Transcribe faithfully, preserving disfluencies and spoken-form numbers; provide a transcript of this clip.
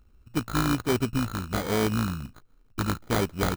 The tools or the pieces are all used. It is quite right